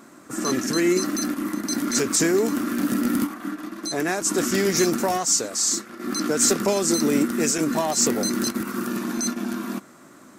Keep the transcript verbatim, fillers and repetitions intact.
From three to two, and that's the fusion process that supposedly is impossible.